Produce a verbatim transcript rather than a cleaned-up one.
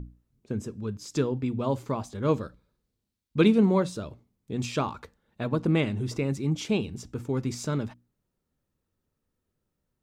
since it would still be well frosted over, but even more so, in shock at what the man who stands in chains before the Son of